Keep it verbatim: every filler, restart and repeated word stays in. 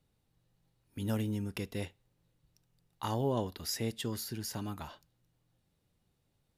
実りに向けて青々と成長する様が